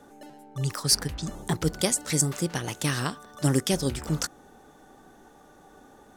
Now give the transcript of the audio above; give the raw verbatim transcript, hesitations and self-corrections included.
Microscopie, un podcast présenté par la Cara dans le cadre du contrat